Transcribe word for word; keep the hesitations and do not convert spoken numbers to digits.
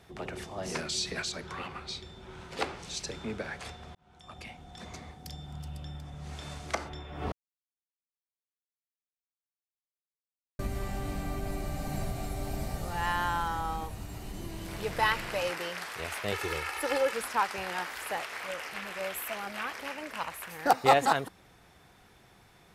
Butterflies? Yes, yes, I promise. Just take me back. Okay. Wow. You're back, baby. Yes, thank you, baby. So we were just talking off set, and he goes, so I'm not Kevin Costner. Yes, I'm